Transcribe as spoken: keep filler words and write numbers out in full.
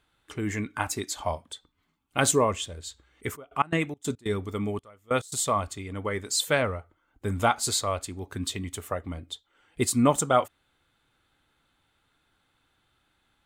inclusion at its heart. As Raj says, if we're unable to deal with a more diverse society in a way that's fairer, then that society will continue to fragment. It's not about